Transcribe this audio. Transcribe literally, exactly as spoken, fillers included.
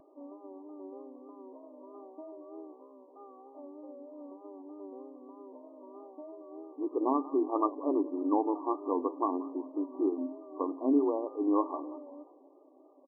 You cannot see how much energy normal hot gold appliances consume from anywhere in your house.